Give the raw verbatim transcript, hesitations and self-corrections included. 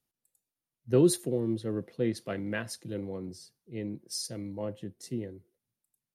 Those forms are replaced by masculine ones in Samogitian.